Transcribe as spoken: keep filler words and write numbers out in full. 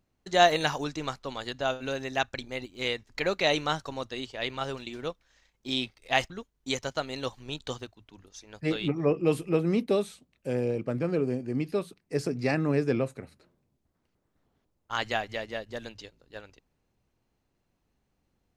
Ya en las últimas tomas, yo te hablo de la primera, creo que hay más, como te dije, hay más de un libro, y, hay Cthulhu, y estás también los mitos de Cthulhu, si no Sí, estoy... lo- lo- los, los mitos, eh, el panteón de, de- de mitos, eso ya no es de Lovecraft. Ah, ya, ya, ya, ya lo entiendo, ya lo entiendo.